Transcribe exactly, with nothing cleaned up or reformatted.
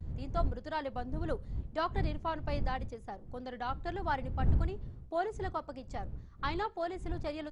దీంతో మృతురాలి బంధువులు డాక్టర్ ఇర్ఫాన్ పై దాడి చేశారు. కొందరు డాక్టర్లు వారిని పట్టుకుని పోలీసులకు అప్పగించారు. అయినా పోలీసులు చర్యలు